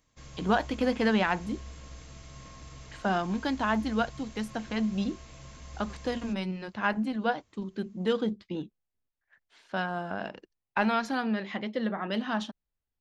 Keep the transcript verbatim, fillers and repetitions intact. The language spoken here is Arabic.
الوقت كده كده بيعدي، فممكن تعدي الوقت وتستفاد بيه اكتر من انه تعدي الوقت وتضغط بيه. فانا مثلا من الحاجات اللي بعملها عشان